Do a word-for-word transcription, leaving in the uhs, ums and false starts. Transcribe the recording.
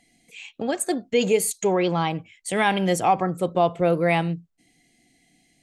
And what's the biggest storyline surrounding this Auburn football program?